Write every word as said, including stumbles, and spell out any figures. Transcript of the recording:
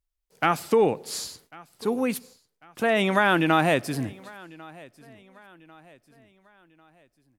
Our thoughts. It's always playing around in our heads, isn't it?